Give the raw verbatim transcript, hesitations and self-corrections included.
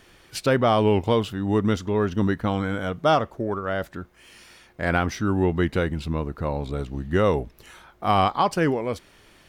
Stay by a little close if you would. Miss Gloria's going to be calling in at about a quarter after, and I'm sure we'll be taking some other calls as we go. Uh, I'll tell you what, let's